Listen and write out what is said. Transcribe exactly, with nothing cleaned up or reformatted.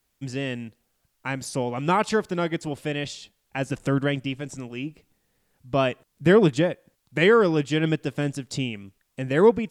comes in, I'm sold. I'm not sure if the Nuggets will finish as the third-ranked defense in the league, but they're legit. They are a legitimate defensive team, and there will be